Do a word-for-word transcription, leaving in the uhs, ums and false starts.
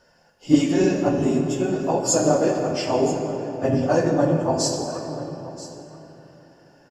Hegel anlehnte auch seiner Weltanschauung einen allgemeinen Ausdruck.